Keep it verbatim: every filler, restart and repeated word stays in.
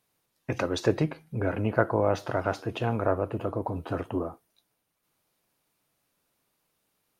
Eta bestetik, Gernikako Astra gaztetxean grabatutako kontzertua.